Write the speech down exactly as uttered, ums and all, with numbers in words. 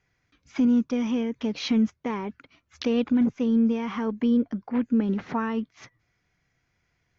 Senator Hill questions that statement, saying there have been a good many fights.